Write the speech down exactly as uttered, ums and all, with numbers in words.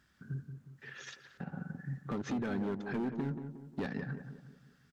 Consider nhiều thứ chứ. Dạ dạ